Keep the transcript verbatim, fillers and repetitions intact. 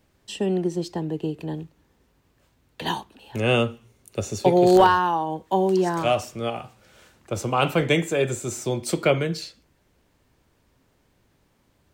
schönen Gesichtern begegnen. Glaub mir. Ja, das ist wirklich oh, so. Wow, oh ja. Das ist krass, ne? Dass du am Anfang denkst, ey, das ist so ein Zuckermensch.